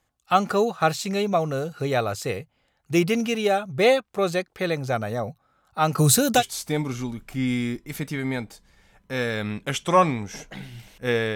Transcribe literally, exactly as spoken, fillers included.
आंखौ हारसिङै मावनो होयालासे दैदेनगिरिया बे प्रजेक्ट फेलें जानायाव आंखौसो दाय... setembro, Júlio, que efetivamente uh, astrónomos uh,